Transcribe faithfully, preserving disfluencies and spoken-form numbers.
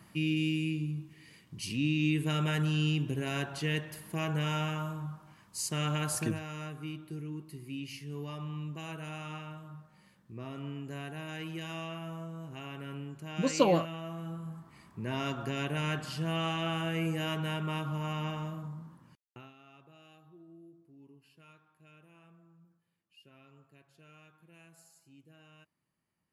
Jivamani Brajetfana Sahasra Vitrut Vishwambara Mandaraya Anantaya Nagarajaya Namaha Abahu Purushakaram Shankachakra Siddha